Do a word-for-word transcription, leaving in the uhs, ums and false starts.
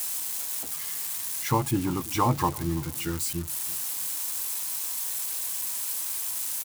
Shorty, you look jaw-dropping in that jersey.